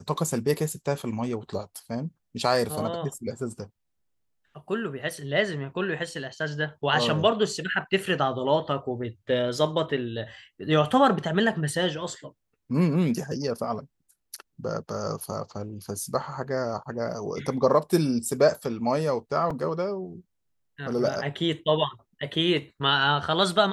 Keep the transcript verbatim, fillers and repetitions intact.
طاقه سلبيه كده سبتها في الميه وطلعت، فاهم؟ مش عارف، انا اه بحس الاحساس ده. كله بيحس، لازم يعني كله يحس الاحساس ده، وعشان اه. برضو السباحه بتفرد عضلاتك وبتظبط ال... يعتبر بتعمل لك مساج اصلا. امم دي حقيقه فعلا. ب... ب... ف... ف... فالسباحه حاجه حاجه انت جربت السباق في الميه وبتاع والجو ده و... ولا لا؟ اكيد طبعا، اكيد، ما خلاص بقى،